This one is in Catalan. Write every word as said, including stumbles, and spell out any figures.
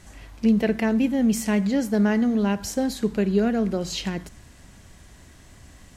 L'intercanvi de missatges demana un lapse superior al dels xats.